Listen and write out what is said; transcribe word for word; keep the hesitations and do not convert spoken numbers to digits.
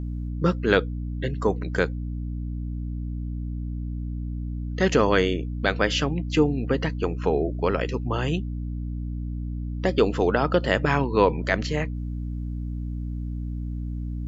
bất lực đến cùng cực. Thế rồi bạn phải sống chung với tác dụng phụ của loại thuốc mới. Tác dụng phụ đó có thể bao gồm cảm giác